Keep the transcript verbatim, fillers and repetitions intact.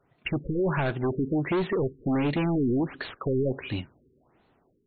People have difficulties estimating risks correctly.